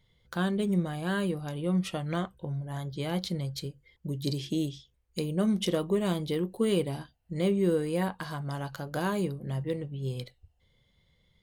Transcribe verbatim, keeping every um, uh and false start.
kandi enyima yaayo hariyo omushana omu rangi ya kinekye gugiri haihi. Eine omukira gw'erangi erikwera n'ebyoya aha maraka gaayo nabyo nibyera.